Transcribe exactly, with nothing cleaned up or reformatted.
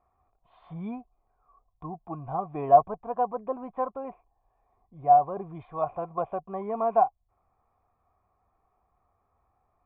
शी, तू पुन्हा वेळापत्रकाबद्दल विचारतोयस? यावर विश्वासच बसत नाहीये माझा.